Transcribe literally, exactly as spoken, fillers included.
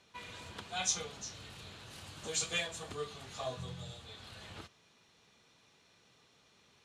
Nachos. There's a band from Brooklyn called The Landing.